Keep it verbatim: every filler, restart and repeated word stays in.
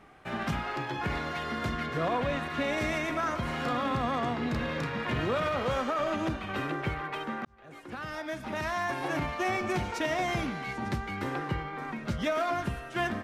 You always came out strong. Whoa. As time has passed and things have changed, your